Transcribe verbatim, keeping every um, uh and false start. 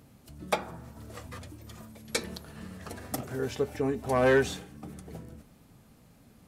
A pair of slip joint pliers.